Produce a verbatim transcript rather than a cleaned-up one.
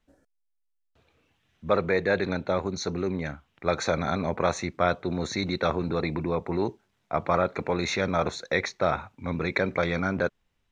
Berbeda dengan tahun sebelumnya, pelaksanaan operasi Patu Musi di tahun dua ribu dua puluh, aparat kepolisian harus ekstra memberikan pelayanan dan